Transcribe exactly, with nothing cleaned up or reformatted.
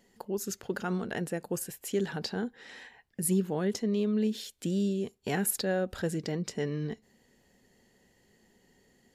großes Programm und ein sehr großes Ziel hatte. Sie wollte nämlich die erste Präsidentin